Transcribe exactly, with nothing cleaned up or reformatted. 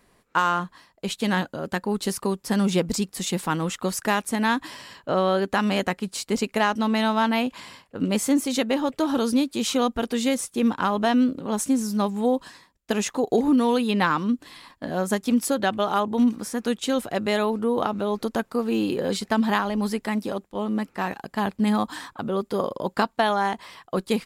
a ještě na takovou českou cenu Žebřík, což je fanouškovská cena. Tam je taky čtyřikrát nominovaný. Myslím si, že by ho to hrozně těšilo, protože s tím albem vlastně znovu trošku uhnul jinam. Zatímco double album se točil v Abbey Roadu a bylo to takový, že tam hráli muzikanti od Paula McCartneyho a bylo to o kapele, o těch